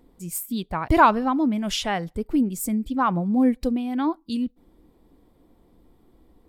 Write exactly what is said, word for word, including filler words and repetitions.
esistita, però avevamo meno scelte, quindi sentivamo molto meno il